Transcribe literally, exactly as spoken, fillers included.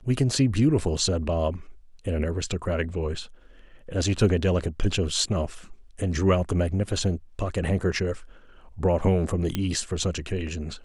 "We can see beautiful," said Bob, in an aristocratic voice, as he took a delicate pinch of snuff and drew out the magnificent pocket handkerchief brought home from the East for such occasions.